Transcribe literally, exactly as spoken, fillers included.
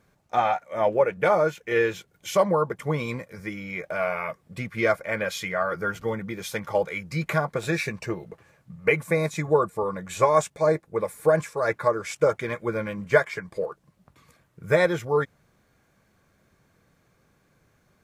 Uh, uh, what it does is somewhere between the uh, D P F and S C R, there's going to be this thing called a decomposition tube. Big fancy word for an exhaust pipe with a French fry cutter stuck in it with an injection port. That is where